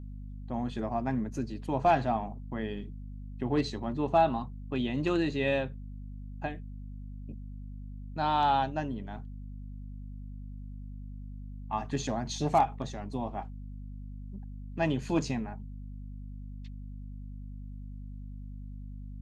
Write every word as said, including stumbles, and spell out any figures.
东西的话，那你们自己做饭上会就会喜欢做饭吗？会研究这些烹？那那你呢？啊，就喜欢吃饭，不喜欢做饭。那你父亲呢？